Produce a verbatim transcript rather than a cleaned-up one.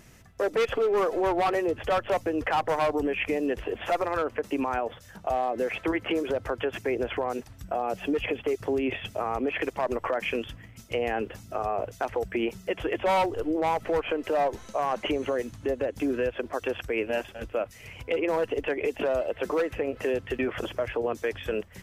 Well, basically, we're we're running. It starts up in Copper Harbor, Michigan. It's, it's seven hundred fifty miles. Uh, there's three teams that participate in this run. Uh, it's Michigan State Police, uh, Michigan Department of Corrections, and uh, F O P. It's it's all law enforcement uh, uh, teams right that, that do this and participate in this. And it's a it, you know it's it's a it's a it's a great thing to, to do for the Special Olympics, and